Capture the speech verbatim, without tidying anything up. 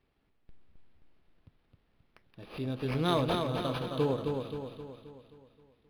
Афина, ты знала, что Тор?